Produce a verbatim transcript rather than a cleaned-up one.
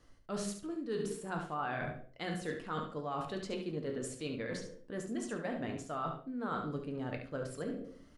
A splendid sapphire, answered Count Golofta, taking it in his fingers, but as Mister Redmane saw, not looking at it closely.